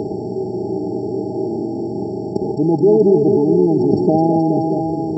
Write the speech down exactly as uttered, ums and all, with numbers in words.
The mobility of the brains is fine.